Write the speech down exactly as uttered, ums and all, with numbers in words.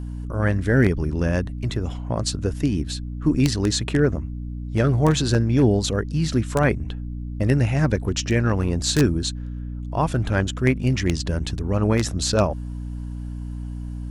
are invariably led into the haunts of the thieves, who easily secure them. Young horses and mules are easily frightened, and in the havoc which generally ensues, oftentimes great injury is done to the runaways themselves.